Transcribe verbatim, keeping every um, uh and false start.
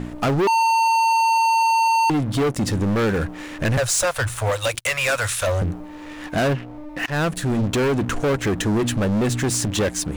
I will be guilty to the murder, and have suffered for it like any other felon. I have to endure the torture to which my mistress subjects me.